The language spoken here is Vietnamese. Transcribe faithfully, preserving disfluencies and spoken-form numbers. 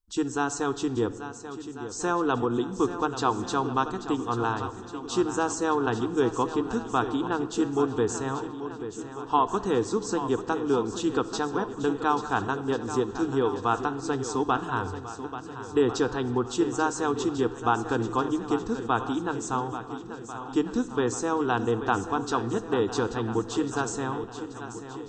Chuyên gia ét e o chuyên nghiệp. ét e o là một lĩnh vực quan trọng trong marketing online. Chuyên gia ét e o là những người có kiến thức và kỹ năng chuyên môn về ét e o. Họ có thể giúp doanh nghiệp tăng lượng truy cập trang web, nâng cao khả năng nhận diện thương hiệu và tăng doanh số bán hàng. Để trở thành một chuyên gia ét e o chuyên nghiệp, bạn cần có những kiến thức và kỹ năng sau. Kiến thức về ét e o là nền tảng quan trọng nhất để trở thành một chuyên gia ét e o.